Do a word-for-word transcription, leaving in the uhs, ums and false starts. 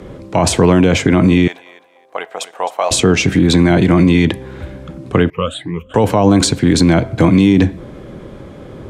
Boss for LearnDash, we don't need. BuddyPress profile search, if you're using that, you don't need. BuddyPress remove profile links, if you're using that, don't need.